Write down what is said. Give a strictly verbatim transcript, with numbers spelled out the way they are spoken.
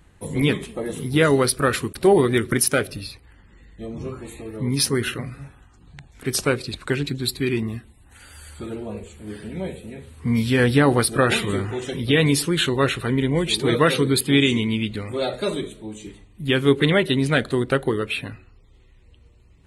Нет, я у вас спрашиваю, кто вы, во-первых, представьтесь. Я уже представлял. Не слышал. Представьтесь, покажите удостоверение. Федор Иванович, вы понимаете, нет? Я, я у вас вы спрашиваю. Я не слышал ваше фамилию, отчество и ваше удостоверение не видел. Вы отказываетесь получить? Я, вы понимаете, я не знаю, кто вы такой вообще.